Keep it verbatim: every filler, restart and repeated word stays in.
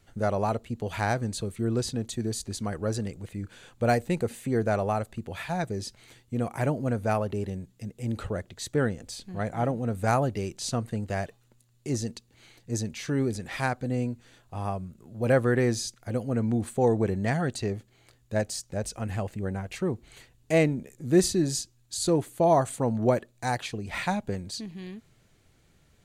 that a lot of people have. And so if you're listening to this, this might resonate with you. But I think a fear that a lot of people have is, you know, I don't want to validate an, an incorrect experience, mm-hmm. right? I don't want to validate something that isn't isn't true, isn't happening, um, whatever it is. I don't want to move forward with a narrative that's that's unhealthy or not true. And this is so far from what actually happens. Mm-hmm.